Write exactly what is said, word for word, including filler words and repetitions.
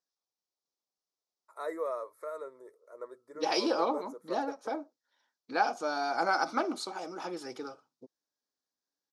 ايوه فعلا انا مديله دي حقيقة اه اه لا لا فعلا. لا فانا اتمنى بصراحة يعملوا حاجة زي كده.